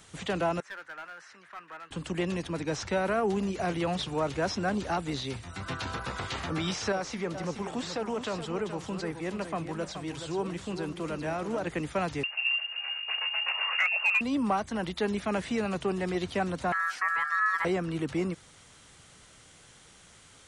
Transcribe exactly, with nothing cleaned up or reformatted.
Fitrandana tsara-dalàna sy ny fanombarana tontolo iainana eto Madagasikara hoy ny Alliance Voary Gasy na ny A V G. Miisa sivy amby dimampolo kosa aloatra amin'izao ireo vao fonja iverina fa mbola tsy very zo amin'ny fonjan'ny taolany aro araka ny fanadihana ny maty nandritra ny fanafirana nataon'ny Amerikanina tany amin'ny lehibe ny